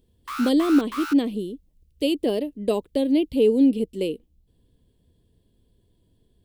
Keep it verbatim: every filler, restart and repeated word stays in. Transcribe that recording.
मला माहीत नाही, ते तर डॉक्टरने ठेवून घेतले.